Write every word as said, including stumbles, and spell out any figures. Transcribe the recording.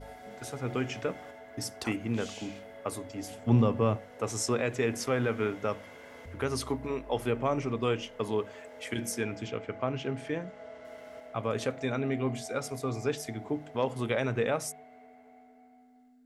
Das hat der deutsche Dub. Ist behindert gut. Also die ist wunderbar. Das ist so R T L zwei Level Dub. Du kannst es gucken auf Japanisch oder Deutsch. Also ich würde es dir natürlich auf Japanisch empfehlen. Aber ich habe den Anime, glaube ich, das erste Mal zwanzig sechzehn geguckt. War auch sogar einer der ersten.